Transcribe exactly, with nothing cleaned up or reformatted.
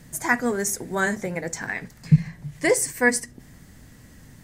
Let's tackle this one thing at a time. This first